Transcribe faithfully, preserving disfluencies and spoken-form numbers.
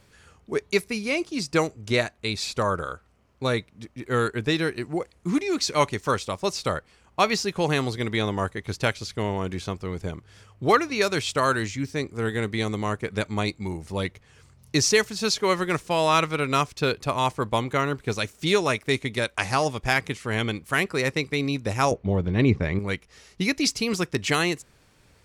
If the Yankees don't get a starter, like, or they don't, who do you, okay, first off, let's start. Obviously, Cole Hamels going to be on the market because Texas is going to want to do something with him. What are the other starters you think that are going to be on the market that might move? Like, is San Francisco ever going to fall out of it enough to, to offer Bumgarner? Because I feel like they could get a hell of a package for him, and frankly, I think they need the help more than anything. Like, you get these teams like the Giants